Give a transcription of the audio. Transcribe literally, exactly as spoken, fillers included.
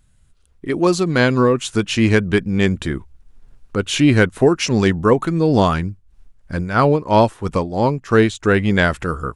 It was a manroach that she had bitten into, but she had fortunately broken the line and now went off with a long trace dragging after her.